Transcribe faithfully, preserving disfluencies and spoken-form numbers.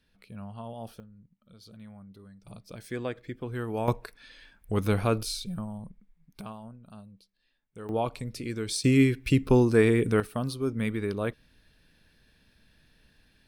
You know, how often is anyone doing that? I feel like people here walk with their heads, you know, down, and they're walking to either see people they they're friends with, maybe they like.